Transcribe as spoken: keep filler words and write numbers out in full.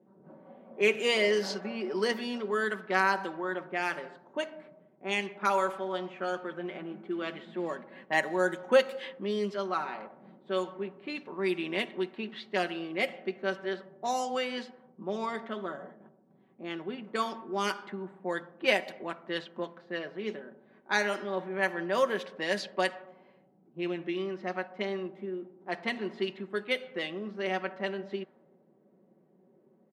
It is the living Word of God. The Word of God is quick and powerful and sharper than any two-edged sword. That word quick means alive. So we keep reading it, we keep studying it, because there's always more to learn. And we don't want to forget what this book says either. I don't know if you've ever noticed this, but human beings have a, tend to, a tendency to forget things. They have a tendency